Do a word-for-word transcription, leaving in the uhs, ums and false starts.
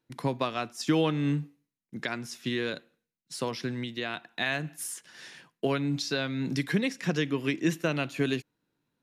Kooperationen, ganz viel Social Media Ads. Und ähm, die Königskategorie ist dann natürlich